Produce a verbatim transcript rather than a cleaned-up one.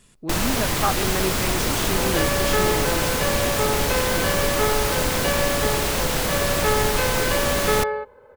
Well, you have taught me many things of shooting and fishing.